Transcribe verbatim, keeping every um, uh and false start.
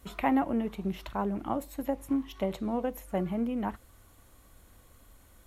sich keiner unnötigen Strahlung auszusetzen, stellte Moritz sein Handy nachts